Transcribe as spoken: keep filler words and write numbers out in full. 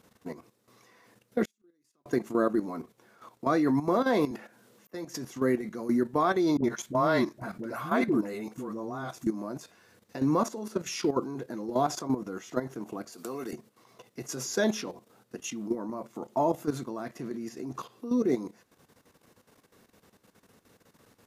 There's something for everyone. While your mind thinks it's ready to go, your body and your spine have been hibernating for the last few months, and muscles have shortened and lost some of their strength and flexibility. It's essential that you warm up for all physical activities, including